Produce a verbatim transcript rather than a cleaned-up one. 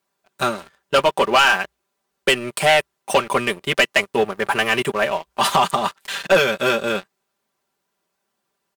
แล้วปรากฏว่าเป็นแค่คนคนหนึ่งที่ไปแต่งตัวเหมือนเป็นพนักงานที่ถูกไล่ออกเออเออเออ